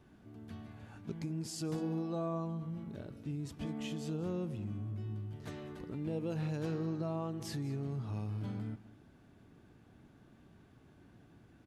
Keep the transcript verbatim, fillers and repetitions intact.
Looking so long at these pictures of you, but I never held on to your heart.